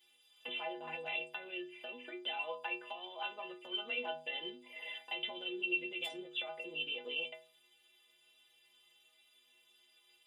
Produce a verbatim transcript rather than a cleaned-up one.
Try the highway. I was so freaked out. I call. I was on the phone with my husband. I told him he needed to get in his truck immediately.